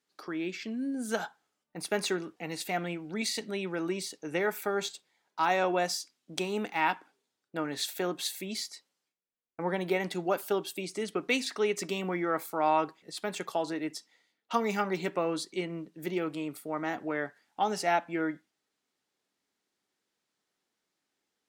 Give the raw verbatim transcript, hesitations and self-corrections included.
Creations. And Spencer and his family recently released their first iOS game app known as Philip's Feast. And we're going to get into what Philip's Feast is, but basically it's a game where you're a frog. As Spencer calls it, it's Hungry Hungry Hippos in video game format, where on this app you're